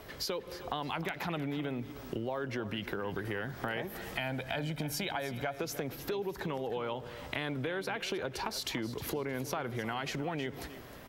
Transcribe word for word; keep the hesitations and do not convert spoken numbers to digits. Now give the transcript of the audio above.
So um, I've got kind of an even larger beaker over here, right? Okay. And as you can see, I've got this thing filled with canola oil, and there's actually a test tube floating inside of here. Now, I should warn you,